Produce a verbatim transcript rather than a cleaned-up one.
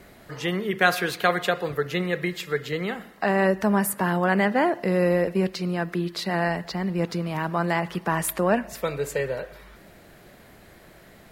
Virginia, he pastors Calvary Chapel in Virginia Beach, Virginia. Uh, Thomas Powell a neve, ő Virginia Beach-en, Virginiában lelkipásztor. It's fun to say that.